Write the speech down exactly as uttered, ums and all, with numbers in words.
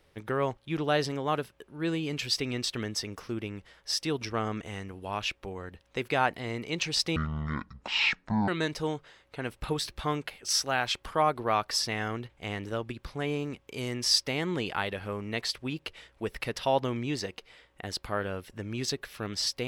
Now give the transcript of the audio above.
A girl utilizing a lot of really interesting instruments, including steel drum and washboard. They've got an interesting experimental kind of post-punk slash prog rock sound, and they'll be playing in Stanley, Idaho next week with Cataldo Music as part of the Music from Stanley